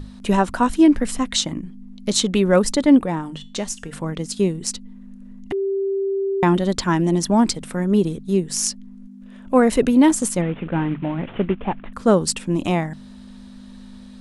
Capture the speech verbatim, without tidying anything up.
To have coffee in perfection, it should be roasted and ground just before it is used, ground at a time than is wanted for immediate use. Or if it be necessary to grind more, it should be kept closed from the air.